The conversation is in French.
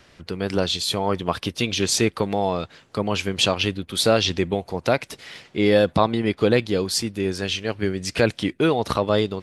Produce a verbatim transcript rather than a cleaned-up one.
le domaine de la gestion et du marketing, je sais comment euh, comment je vais me charger de tout ça. J'ai des bons contacts et euh, parmi mes collègues, il y a aussi des ingénieurs biomédicaux qui eux ont travaillé dans